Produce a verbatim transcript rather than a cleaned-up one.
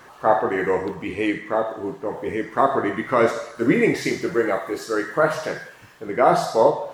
properly or who behave proper, who don't behave properly, because the readings seem to bring up this very question. In the Gospel,